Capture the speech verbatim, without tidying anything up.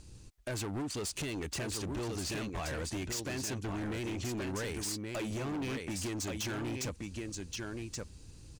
As a ruthless king attempts to build his empire at the expense of the remaining human race, a young ape begins a journey to begins a journey to